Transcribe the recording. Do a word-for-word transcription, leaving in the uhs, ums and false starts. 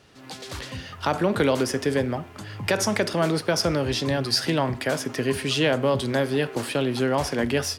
Rappelons que lors de cet événement, quatre cent quatre-vingt-douze personnes originaires du Sri Lanka s'étaient réfugiées à bord du navire pour fuir les violences et la guerre civile.